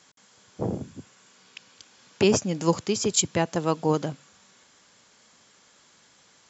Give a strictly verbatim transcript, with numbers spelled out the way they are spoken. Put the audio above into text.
песни двух тысячи пятого года